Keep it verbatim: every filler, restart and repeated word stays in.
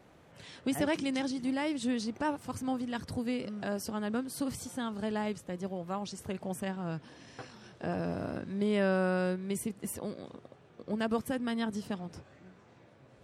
Oui, c'est vrai que l'énergie du live, je j'ai pas forcément envie de la retrouver mm. euh, sur un album, sauf si c'est un vrai live, c'est-à-dire on va enregistrer le concert. Euh, euh, mais euh, mais c'est, c'est on, on aborde ça de manière différente.